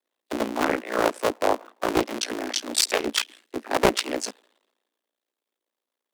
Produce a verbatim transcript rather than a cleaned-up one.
In the modern era of football on the international stage, you've had a chance